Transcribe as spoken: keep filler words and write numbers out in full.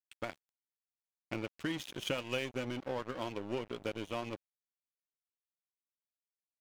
fat. And the priest shall lay them in order on the wood that is on the